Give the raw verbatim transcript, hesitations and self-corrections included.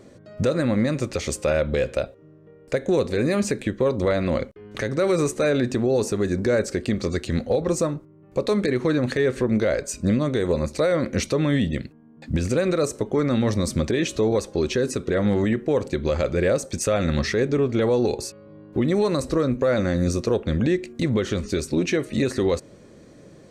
В данный момент это шестая бета. Так вот, вернемся к Viewport два ноль. Когда вы застайлите волосы в Edit Guides каким-то таким образом, потом переходим в Hair from Guides, немного его настраиваем, и что мы видим? Без рендера спокойно можно смотреть, что у вас получается прямо в Viewport, благодаря специальному шейдеру для волос. У него настроен правильный анизотропный блик, и в большинстве случаев, если у вас